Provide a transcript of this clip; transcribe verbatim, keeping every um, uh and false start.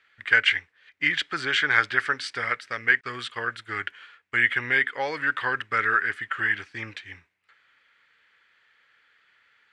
Catching. Each position has different stats that make those cards good, but you can make all of your cards better if you create a theme team.